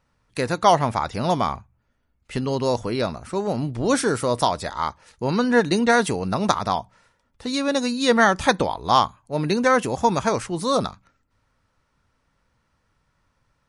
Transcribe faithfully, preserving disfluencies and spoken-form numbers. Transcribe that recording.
给他告上法庭了吗？拼多多回应了，说我们不是说造假，我们这 零点九 能达到，他因为那个页面太短了，我们 零点九 后面还有数字呢。